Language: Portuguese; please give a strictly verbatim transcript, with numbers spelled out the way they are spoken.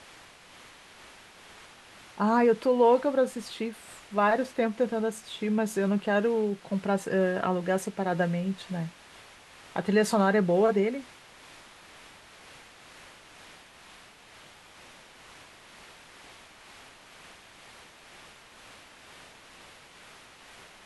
Ah, eu tô louca pra assistir. Vários tempos tentando assistir, mas eu não quero comprar, eh, alugar separadamente, né? A trilha sonora é boa dele?